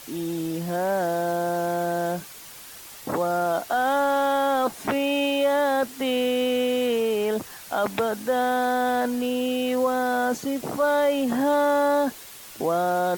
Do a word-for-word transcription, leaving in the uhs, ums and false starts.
إيها وعافية الأبدان وصفائها